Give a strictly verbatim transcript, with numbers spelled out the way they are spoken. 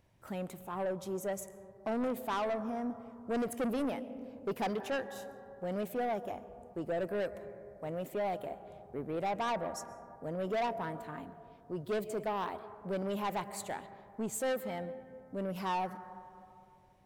claim to follow Jesus, only follow him when it's convenient. We come to church when we feel like it. We go to group when we feel like it. We read our Bibles when we get up on time. We give to God when we have extra. We serve him when we have